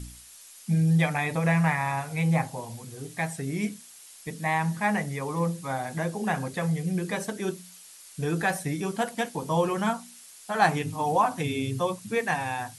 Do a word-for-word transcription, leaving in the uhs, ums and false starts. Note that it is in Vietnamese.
Ừ, dạo này tôi đang là nghe nhạc của một nữ ca sĩ Việt Nam khá là nhiều luôn, và đây cũng là một trong những nữ ca sĩ yêu nữ ca sĩ yêu thích nhất của tôi luôn á, đó là Hiền Hồ á. Thì tôi không biết là